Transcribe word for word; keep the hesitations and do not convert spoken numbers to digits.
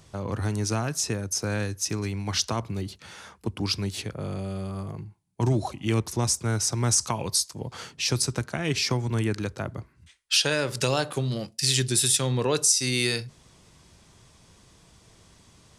організація, це цілий масштабний, потужний е, рух. І от, власне, саме скаутство. Що це таке і що воно є для тебе? Ще в далекому тисяча дев'ятсот сьомому році